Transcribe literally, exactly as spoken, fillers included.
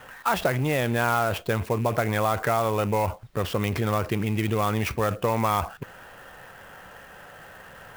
Až tak nie, mňa až ten fotbal tak nelákal, lebo som inklinoval k tým individuálnym športom a